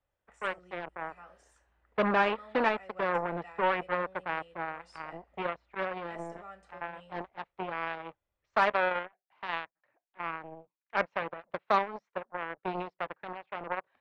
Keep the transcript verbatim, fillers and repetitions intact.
For example, the night, two nights ago when the story broke about the, um, the Australian uh, and F B I cyber hack, um, I'm sorry, the, the phones that were being used by the criminals around the world,